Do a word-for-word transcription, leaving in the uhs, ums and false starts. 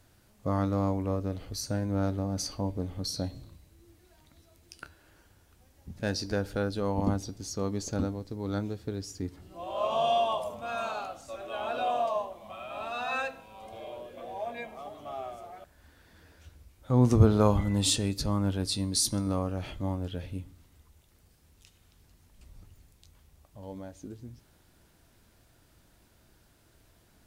وعلى اولاد الحسین و علی اصحاب الحسین. تجدید در فرج آقا حضرت صاحب صلوات بلند بفرستید. اعوذ بالله من الشیطان الرجیم. بسم الله الرحمن الرحیم. آقا مسعود